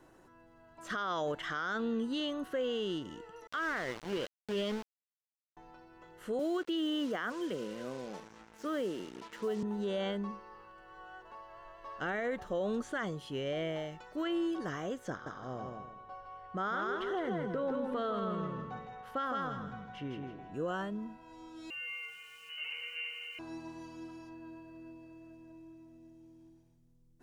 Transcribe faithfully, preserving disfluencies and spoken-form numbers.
草长莺飞二月天，拂堤杨柳醉春烟。儿童散学归来早，忙趁东风放纸鸢。